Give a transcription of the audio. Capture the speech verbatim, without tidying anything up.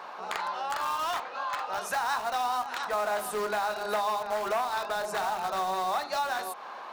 زهرا یا رسول الله مولا ابا زهرا یا رسول